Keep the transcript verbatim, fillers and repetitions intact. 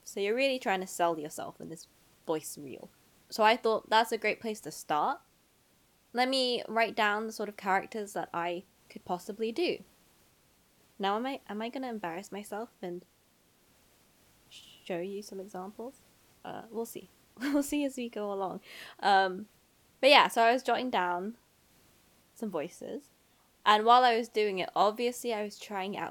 So you're really trying to sell yourself in this voice reel. So I thought that's a great place to start. Let me write down the sort of characters that I could possibly do. Now am I am I going to embarrass myself and show you some examples? Uh, we'll see. We'll see as we go along. Um, but yeah, so I was jotting down some voices. And while I was doing it, obviously I was trying out